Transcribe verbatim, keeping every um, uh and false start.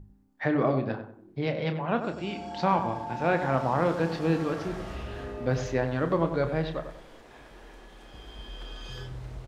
حلو قوي ده. هي هي المعركة دي صعبة، هسألك على معركة جت في بالي دلوقتي، بس يعني يا رب ما تجاوبهاش بقى.